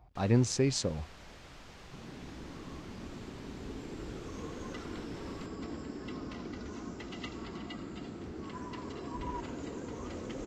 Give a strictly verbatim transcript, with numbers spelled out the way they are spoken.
I didn't say so.